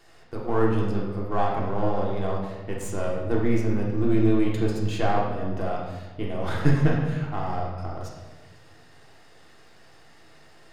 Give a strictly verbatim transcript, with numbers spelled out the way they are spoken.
the origins of, of rock and roll. You know, it's uh, the reason that Louie Louie, Twist and Shout, and uh, you know, uh, uh,